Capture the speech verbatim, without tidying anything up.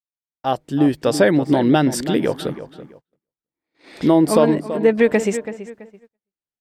att luta sig mot någon mänsklig också. Någon som... Det brukar sist...